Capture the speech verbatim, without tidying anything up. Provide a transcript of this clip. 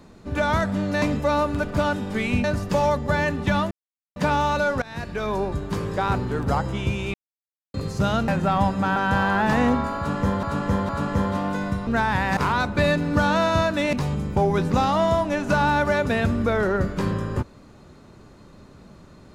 Darkening from the country is for Grand Junction, Colorado. Got the Rocky sun is on mine. Right, I've been running for as long as I remember.